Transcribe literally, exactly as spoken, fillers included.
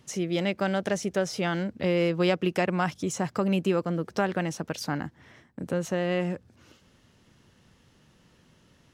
Si viene con otra situación, eh, voy a aplicar más quizás cognitivo-conductual con esa persona. Entonces,